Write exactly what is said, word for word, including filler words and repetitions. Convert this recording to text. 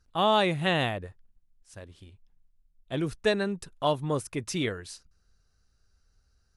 "I had," said he, "a lieutenant of musketeers."